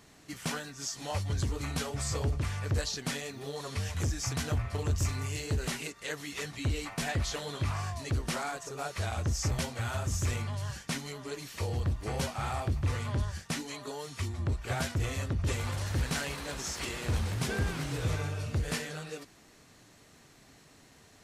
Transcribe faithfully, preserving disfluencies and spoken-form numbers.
Your friends are smart ones really know so. If that's your man, warn him, cause it's enough bullets in here to hit every N B A patch on him. Nigga, ride till I die, the song I sing. You ain't ready for the war I bring. You ain't gonna do a goddamn thing. And I ain't never scared, I'm a warrior. Man, I never